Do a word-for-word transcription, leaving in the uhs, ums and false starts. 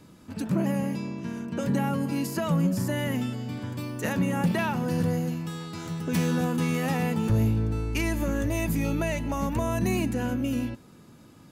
To pray, no, that would be so insane. Tell me how that would it. Will you love me anyway? Even if you make more money than me.